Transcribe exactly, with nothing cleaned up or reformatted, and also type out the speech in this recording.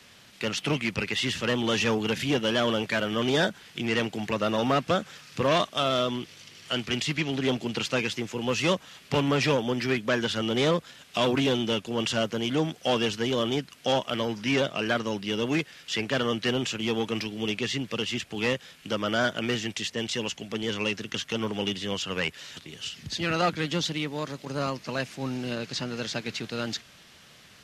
que ens truqui, perquè així farem la geografia d'allà on encara no n'hi ha i anirem completant el mapa, però eh, en principi voldríem contrastar aquesta informació. Pont Major, Montjuïc, Vall de Sant Daniel haurien de començar a tenir llum o des d'ahir a la nit o en el dia, al llarg del dia d'avui. Si encara no en tenen, seria bo que ens ho comuniquessin per així poder demanar a més insistència a les companyies elèctriques que normalitzin el servei. Senyor Nadal, crec jo seria bo recordar el telèfon que s'han d'adreçar aquests ciutadans